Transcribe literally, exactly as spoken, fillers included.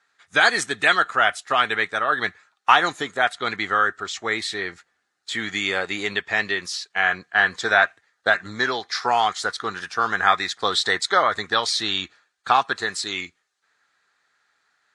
That is the Democrats trying to make that argument. I don't think that's going to be very persuasive to the uh, the independents and and to that that middle tranche that's going to determine how these closed states go. I think they'll see competency